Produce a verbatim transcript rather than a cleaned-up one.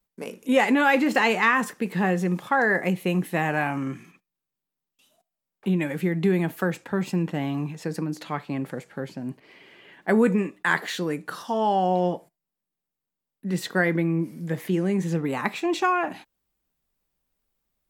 maybe. Yeah, no, I just, I ask because in part, I think that, um, you know, if you're doing a first person thing, so someone's talking in first person, I wouldn't actually call describing the feelings as a reaction shot.